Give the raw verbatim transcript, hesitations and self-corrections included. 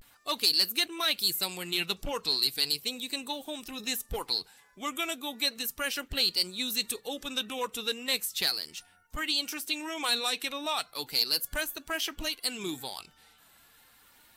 Okay, let's get Mikey somewhere near the portal. If anything, you can go home through this portal. We're gonna go get this pressure plate and use it to open the door to the next challenge. Pretty interesting room, I like it a lot. Okay, let's press the pressure plate and move on.